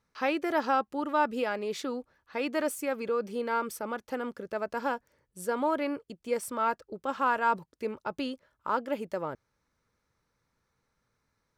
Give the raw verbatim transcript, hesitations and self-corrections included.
हैदरः पूर्वाभियानेषु हैदरस्य विरोधिनां समर्थनं कृतवतः ज़मोरिन् इत्यस्मात् उपहाराभुक्तिम् अपि आग्रहितवान्।